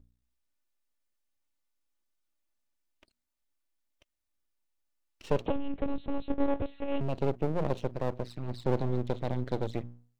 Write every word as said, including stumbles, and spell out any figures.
Certamente non sono sicuro che sia il metodo più veloce, però possiamo assolutamente fare anche così.